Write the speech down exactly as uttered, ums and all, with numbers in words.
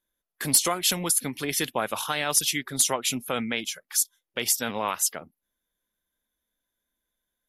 Construction was completed by the high-altitude construction firm Matrix, based in Alaska.